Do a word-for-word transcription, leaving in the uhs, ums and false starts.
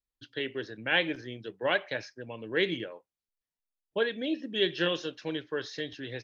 newspapers and magazines are broadcasting them on the radio. What it means to be a journalist of the twenty-first century has